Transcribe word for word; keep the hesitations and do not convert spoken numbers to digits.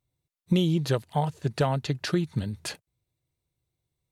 Needs of orthodontic treatment.